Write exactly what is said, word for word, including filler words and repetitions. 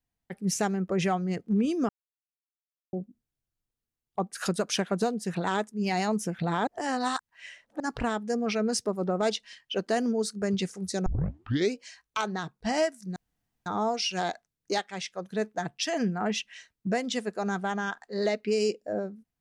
takim samym poziomie, mimo odchodzo- przechodzących lat, mijających lat, ale naprawdę możemy spowodować, że ten mózg będzie funkcjonował, a na pewno, no, że jakaś konkretna czynność będzie wykonywana lepiej